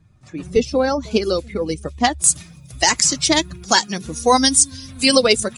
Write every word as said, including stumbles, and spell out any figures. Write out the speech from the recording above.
Three Fish Oil, Halo Purely for Pets, Vaxacheck, Platinum Performance, Feel Away for